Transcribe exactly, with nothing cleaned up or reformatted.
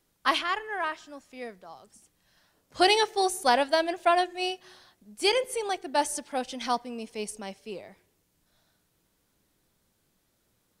I had an irrational fear of dogs. Putting a full sled of them in front of me didn't seem like the best approach in helping me face my fear.